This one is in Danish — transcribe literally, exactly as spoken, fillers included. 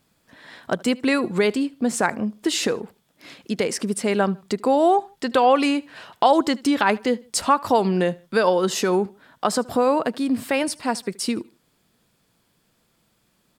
Og det blev Ready med sangen The Show. I dag skal vi tale om det gode, det dårlige og det direkte tokrummende ved årets show. Og så prøve at give en fans perspektiv